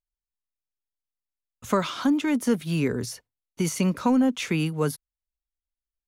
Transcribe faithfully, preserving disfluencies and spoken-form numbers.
For hundreds of years, the cinchona tree was